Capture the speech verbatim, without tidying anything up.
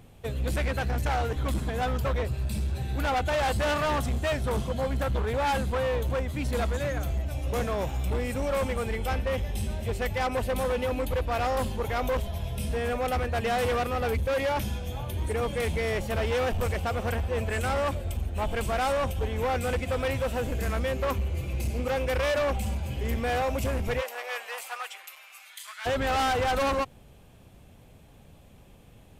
Yo sé que estás cansado, disculpe, dame un toque. Una batalla de tres rounds intensos, ¿cómo viste a tu rival? ¿Fue, fue difícil la pelea? Bueno, muy duro mi contrincante. Yo sé que ambos hemos venido muy preparados porque ambos tenemos la mentalidad de llevarnos a la victoria. Creo que el que se la lleva es porque está mejor entrenado, más preparado, pero igual no le quito méritos a su entrenamiento. Un gran guerrero y me ha dado muchas experiencias en el de esta noche. Su academia va ya dos